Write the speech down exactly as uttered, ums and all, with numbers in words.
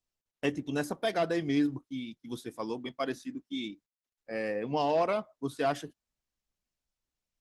é tipo nessa pegada aí mesmo que, que você falou, bem parecido que é, uma hora você acha que